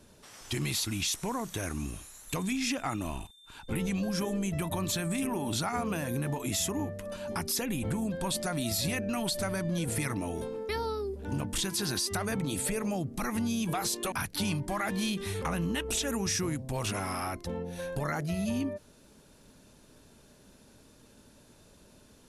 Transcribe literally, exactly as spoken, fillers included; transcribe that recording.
Ty myslíš sporotermu? To víš, že ano. Lidi můžou mít dokonce vilu, zámek nebo i srub a celý dům postaví s jednou stavební firmou. No přece se stavební firmou první vás to a tím poradí, ale nepřerušuj pořád. Poradí jim,